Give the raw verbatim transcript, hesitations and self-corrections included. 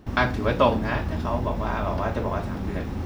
อ่ะถือว่าตรงนะถ้าเขาบอกว่าบอกว่าจะบอกว่าสามเดือน